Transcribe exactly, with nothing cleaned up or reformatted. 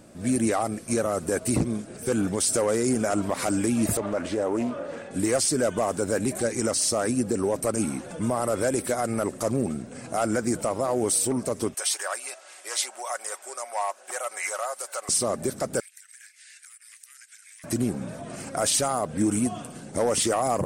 تعبير عن إرادتهم في المستويين المحلي ثم الجهوي ليصل بعد ذلك إلى الصعيد الوطني. معنى ذلك أن القانون الذي تضعه السلطة التشريعية يجب أن يكون معبرا إرادة صادقة. الشعب يريد هو شعار